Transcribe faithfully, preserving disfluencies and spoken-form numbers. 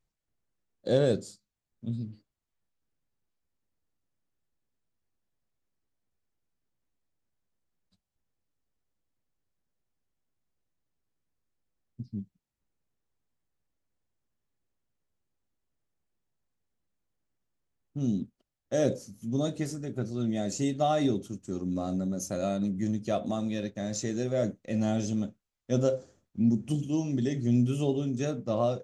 Evet. Hı hı. Hmm. Evet, buna kesinlikle katılıyorum. Yani şeyi daha iyi oturtuyorum ben de, mesela hani günlük yapmam gereken şeyleri veya enerjimi ya da mutluluğum bile gündüz olunca daha